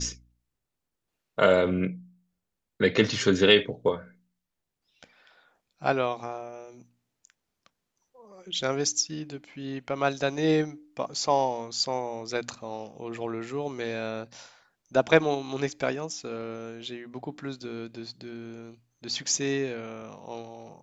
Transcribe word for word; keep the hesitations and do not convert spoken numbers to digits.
Euh, Laquelle tu choisirais et pourquoi? Alors, euh, j'ai investi depuis pas mal d'années pas- sans, sans être en- au jour le jour, mais euh, d'après mon, mon expérience, euh, j'ai eu beaucoup plus de, de- de- de succès euh, en,